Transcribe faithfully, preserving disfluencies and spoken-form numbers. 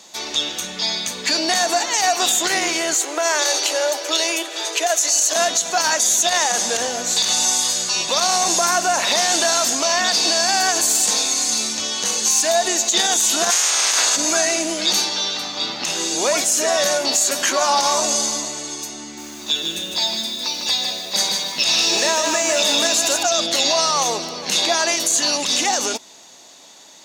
Could never ever free his mind complete, cause he's touched by sadness, bound by the hand of madness. Said he's just like me, waiting to crawl. Now me and Mister Up the Wall got it together.